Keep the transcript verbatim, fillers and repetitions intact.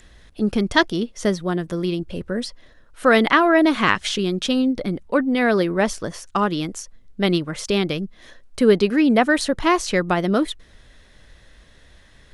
In Kentucky, says one of the leading papers, for an hour and a half she enchained an ordinarily restless audience, many were standing, to a degree never surpassed here by the most